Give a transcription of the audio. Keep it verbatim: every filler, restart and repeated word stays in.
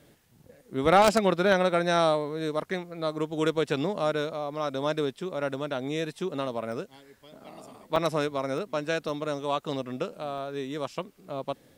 വിവരാവകാശം കൊടുത്തിട്ട് ഞങ്ങൾ കഴിഞ്ഞ വർക്കിംഗ് ഗ്രൂപ്പ് കൂടി പോയി ചെന്നു. അവർ നമ്മൾ ആ ഡിമാൻഡ് വെച്ചു. അവർ ആ ഡിമാൻഡ് അംഗീകരിച്ചു എന്നാണ് പറഞ്ഞത്, ഭരണസമിതി പറഞ്ഞത്. പഞ്ചായത്ത് മെമ്പർ ഞങ്ങൾക്ക് വാക്ക് തന്നിട്ടുണ്ട്. ഈ വർഷം